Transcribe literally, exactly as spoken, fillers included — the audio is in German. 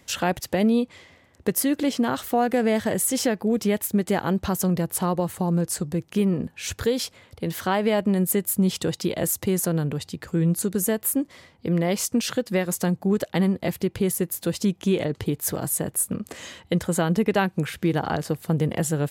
Schreibt Benny, bezüglich Nachfolge wäre es sicher gut, jetzt mit der Anpassung der Zauberformel zu beginnen. Sprich, den frei werdenden Sitz nicht durch die S P, sondern durch die Grünen zu besetzen. Im nächsten Schritt wäre es dann gut, einen F D P-Sitz durch die G L P zu ersetzen. Interessante Gedankenspiele also von den S R F